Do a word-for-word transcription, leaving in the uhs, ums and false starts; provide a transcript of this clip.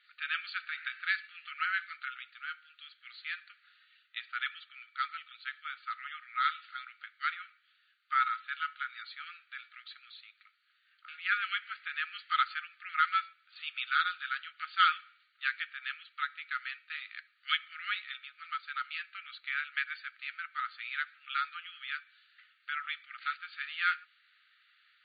Tenemos el treinta y tres punto nueve por ciento contra el veintinueve punto dos por ciento. Estaremos convocando al Consejo de Desarrollo Rural Agropecuario para hacer la planeación del próximo ciclo. Al día de hoy pues tenemos para hacer un programa similar al del año pasado, ya que tenemos prácticamente hoy por hoy el mismo almacenamiento. Nos queda el mes de septiembre para seguir acumulando lluvia, pero lo importante sería